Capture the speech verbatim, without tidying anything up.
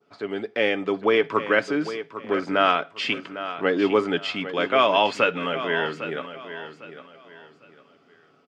And, and the way it progresses way it was not cheap, right? It wasn't a cheap, like, oh, all of a sudden, like, we're, you know,